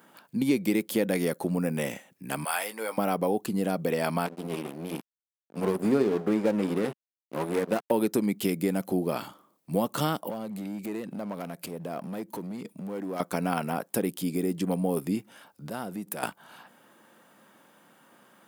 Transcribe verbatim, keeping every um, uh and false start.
niĩ ngĩrĩ kĩanda gĩaku mũnene na maĩ nĩwe maramba gũkinyĩra mbere ya makinyĩire niĩ. Mũrũthi ũyũ ndũiganĩire na ũgĩetha o gĩtũmi kĩngĩ na kuga. Mwaka wa ngiri igĩrĩ na magana kenda ma ikũmi mweri wa kanana tarĩki igĩrĩ Jumamothi thaa thita